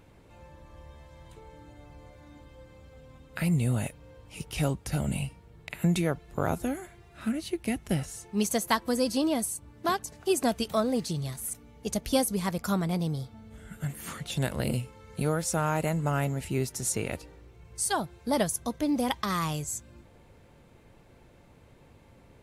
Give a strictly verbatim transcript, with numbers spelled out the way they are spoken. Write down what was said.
I knew it. He killed Tony. And your brother? How did you get this? Mister Stark was a genius, but he's not the only genius. It appears we have a common enemy. Unfortunately, your side and mine refuse to see it. So, let us open their eyes.